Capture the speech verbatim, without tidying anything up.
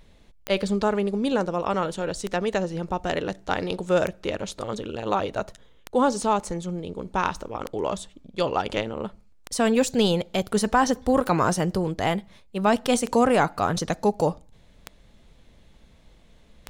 Eikä sun tarvii niinku millään tavalla analysoida sitä, mitä sä siihen paperille tai niinku Word-tiedostoon silleen laitat, kunhan sä saat sen sun niinku päästä vaan ulos jollain keinolla. Se on just niin, että kun sä pääset purkamaan sen tunteen, niin vaikkei se korjaakaan sitä koko